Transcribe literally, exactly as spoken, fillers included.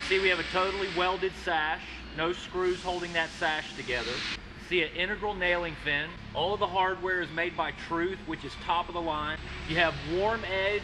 See, we have a totally welded sash, no screws holding that sash together. See, an integral nailing fin. All of the hardware is made by Truth, which is top of the line. You have warm edge